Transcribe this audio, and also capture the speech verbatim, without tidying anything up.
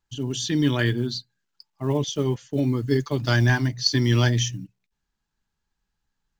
or simulators are also a form of vehicle dynamic simulation.